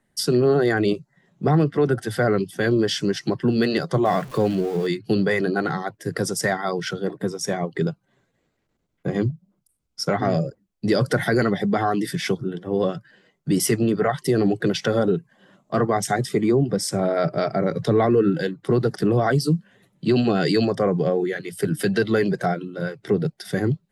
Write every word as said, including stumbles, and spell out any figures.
بس ان انا يعني بعمل برودكت فعلا، فاهم؟ مش مش مطلوب مني اطلع ارقام ويكون باين ان انا قعدت كذا ساعة وشغال كذا ساعة وكده، فاهم؟ صراحة مم. دي اكتر حاجة انا بحبها عندي في الشغل، اللي هو بيسيبني براحتي. انا ممكن اشتغل اربع ساعات في اليوم بس، أ- أ- اطلع له ال- البرودكت اللي هو عايزه يوم ما يوم ما طلب، او يعني في ال- في الديدلاين بتاع البرودكت، فاهم؟